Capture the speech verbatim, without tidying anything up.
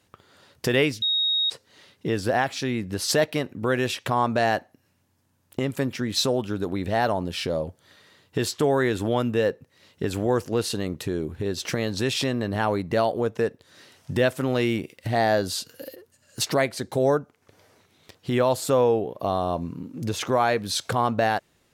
Today's is actually the second British combat infantry soldier that we've had on the show. His story is one that is worth listening to. His transition and how he dealt with it definitely has strikes a chord. He also um, describes combat